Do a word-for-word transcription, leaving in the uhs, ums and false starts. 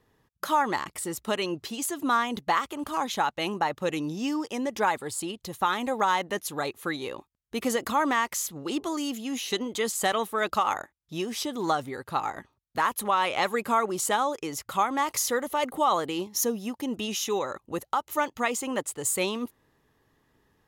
CarMax is putting peace of mind back in car shopping by putting you in the driver's seat to find a ride that's right for you. Because at CarMax, we believe you shouldn't just settle for a car. You should love your car. That's why every car we sell is CarMax certified quality, so you can be sure with upfront pricing that's the same.